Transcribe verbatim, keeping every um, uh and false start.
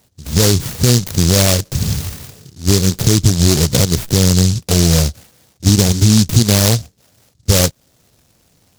they think that we're incapable of understanding or we don't need to know. But